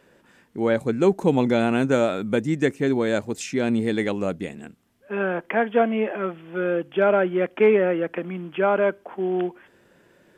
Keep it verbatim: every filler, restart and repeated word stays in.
وياخذ لو كومل غاندا بديدة كل وياخذ شياني هي لقلها بينن كارجاني اف جارا يكيا يكمين جارا كو